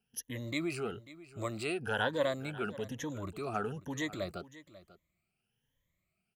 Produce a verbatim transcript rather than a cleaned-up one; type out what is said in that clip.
Individual म्हणजे घराघरांनी गणपतीच्यो मुर्त्यो हाडून पुजेक लायतात.